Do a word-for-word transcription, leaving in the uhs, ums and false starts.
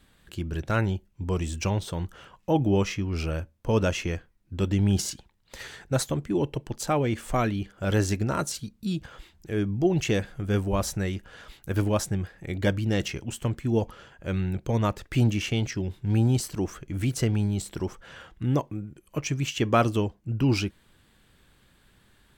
Brytanii Boris Johnson ogłosił, że poda się do dymisji. Nastąpiło to po całej fali rezygnacji i buncie we, własnej, we własnym gabinecie. Ustąpiło ponad pięćdziesięciu ministrów, wiceministrów. No, oczywiście bardzo duży